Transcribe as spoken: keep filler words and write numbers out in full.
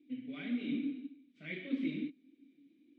guanine, cytosine,